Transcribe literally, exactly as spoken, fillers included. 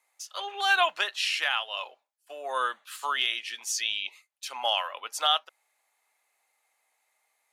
It's a little bit shallow for free agency tomorrow. It's not the